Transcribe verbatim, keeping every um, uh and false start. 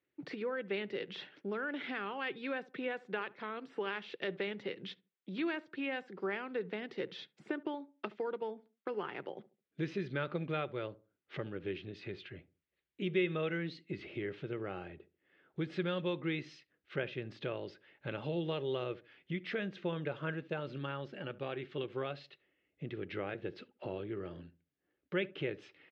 to your advantage. Learn how at usps.com slash advantage. U S P S Ground Advantage. Simple, affordable, reliable. This is Malcolm Gladwell from Revisionist History. eBay Motors is here for the ride. With some elbow grease, fresh installs, and a whole lot of love, you transformed one hundred thousand miles and a body full of rust into a drive that's all your own. Brake kits